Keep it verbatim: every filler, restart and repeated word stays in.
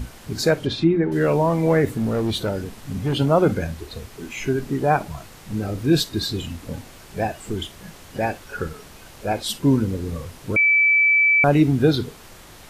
except to see that we are a long way from where we started. And here's another bend to take. Or should it be that one? And now this decision point, that first bend, that curve, that spoon in the road, where it's not even visible.